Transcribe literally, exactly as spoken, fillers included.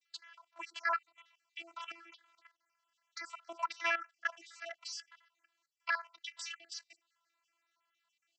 We can include the four-year effects and activities.